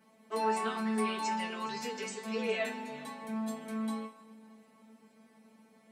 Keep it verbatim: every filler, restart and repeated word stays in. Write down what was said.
was not created in order to disappear.